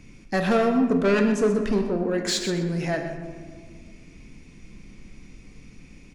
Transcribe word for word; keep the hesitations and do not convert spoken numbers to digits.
At home, the burdens of the people were extremely heavy.